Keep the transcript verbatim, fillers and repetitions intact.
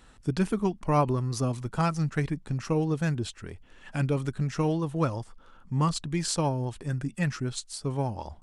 The difficult problems of the concentrated control of industry and of the control of wealth must be solved in the interests of all.